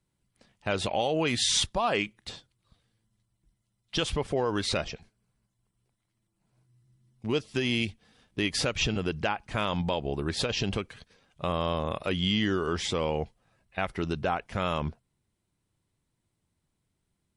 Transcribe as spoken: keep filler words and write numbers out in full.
has always spiked just before a recession, with the the exception of the dot-com bubble. The recession took uh, a year or so after the dot-com